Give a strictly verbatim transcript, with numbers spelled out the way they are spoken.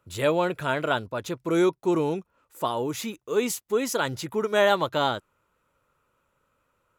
जेवण खाण रांदपाचे प्रयोग करूंक फावोशी ऐसपैस रांदचीकूड मेळ्ळ्या म्हाका.